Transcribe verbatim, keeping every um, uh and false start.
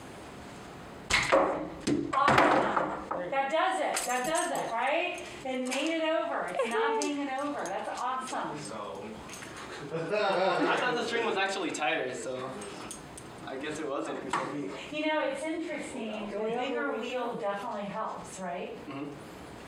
Awesome. That does it. That does it, right? It made it over. It's not being it over. That's awesome. So, I thought the string was actually tighter, so I guess it wasn't for me. You know, it's interesting. The bigger wheel definitely helps, right? Mm-hmm.